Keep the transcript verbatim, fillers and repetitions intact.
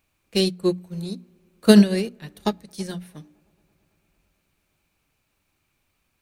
Keiko Kuni, Konoe a trois petits-enfants.